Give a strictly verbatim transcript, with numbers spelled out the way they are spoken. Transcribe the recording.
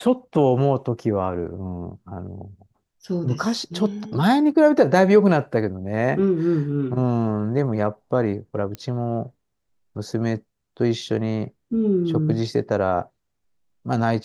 ちょっと思うときはある。うん。あの、そうです昔、ちょっと、ね。前に比べたらだいぶ良くなったけどね。うんうんうん。うん。でもやっぱり、ほら、うちも娘と一緒にうん。食事してたら、まあ泣い